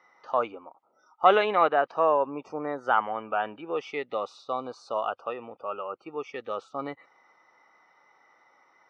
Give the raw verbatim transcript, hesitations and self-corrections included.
عادت‌های ما. حالا این عادت‌ها میتونه زمانبندی باشه، داستان ساعت‌های مطالعاتی باشه، داستان